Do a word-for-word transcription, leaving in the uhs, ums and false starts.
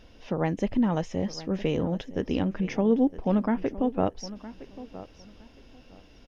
Forensic analysis revealed that the uncontrollable pornographic pop-ups